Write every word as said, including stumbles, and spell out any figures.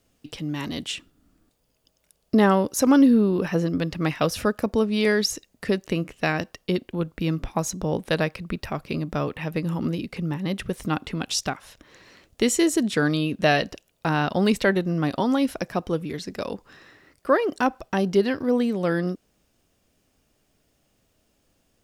can manage. Now, someone who hasn't been to my house for a couple of years could think that it would be impossible that I could be talking about having a home that you can manage with not too much stuff. This is a journey that uh, only started in my own life a couple of years ago. Growing up, I didn't really learn